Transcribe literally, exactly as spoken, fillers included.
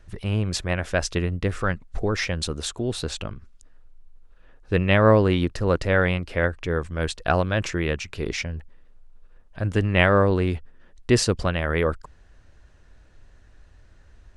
aims manifested in different portions of the school system. The narrowly utilitarian character of most elementary education, and the narrowly disciplinary or